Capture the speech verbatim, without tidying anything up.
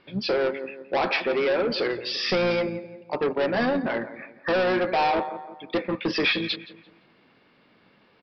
or watched videos or seen other women or heard about the different positions